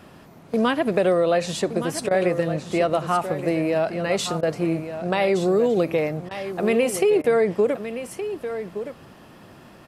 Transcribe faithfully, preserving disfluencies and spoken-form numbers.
He might have a better relationship with Australia than the other half of the uh, nation that he may rule again. I mean, is he very good at... I mean, is he very good at...